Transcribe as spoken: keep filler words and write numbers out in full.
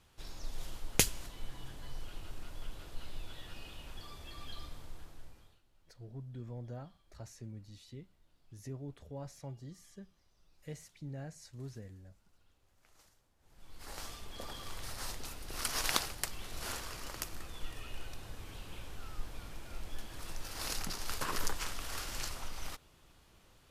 Route de Vanda, tracé modifié, zéro trois cent dix, Espinasse-Vozelle.